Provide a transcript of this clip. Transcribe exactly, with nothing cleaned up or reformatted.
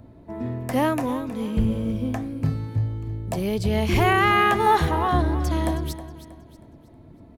Come on in. Did you have a hard time?